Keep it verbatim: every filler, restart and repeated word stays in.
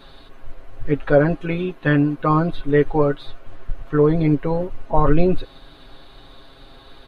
It currently then turns lakewards, flowing into Orleans.